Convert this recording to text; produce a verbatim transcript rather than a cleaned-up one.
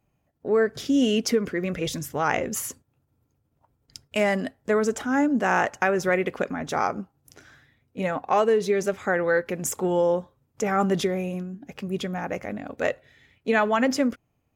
were key to improving patients' lives. And there was a time that I was ready to quit my job. You know, all those years of hard work and school down the drain. I can be dramatic, I know, but, you know, I wanted to improve